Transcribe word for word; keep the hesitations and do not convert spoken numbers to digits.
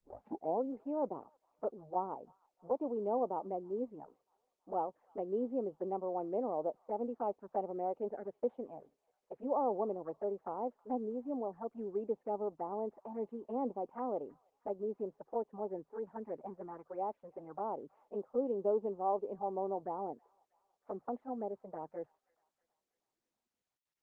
All you hear about. But why? What do we know about magnesium? Well, magnesium is the number one mineral that seventy-five percent of Americans are deficient in. If you are a woman over thirty-five, magnesium will help you rediscover balance, energy, and vitality. Magnesium supports more than three hundred enzymatic reactions in your body, including those involved in hormonal balance. From Functional Medicine Doctors,